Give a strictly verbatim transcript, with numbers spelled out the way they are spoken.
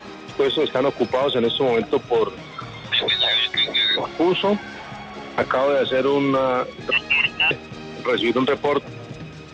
puestos están ocupados en este momento por uso. Acabo de hacer una recibir un reporte